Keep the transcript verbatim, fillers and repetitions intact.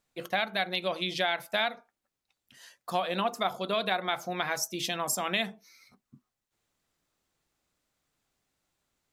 دقیق‌تر در نگاهی ژرف‌تر کائنات و خدا در مفهوم هستی شناسانه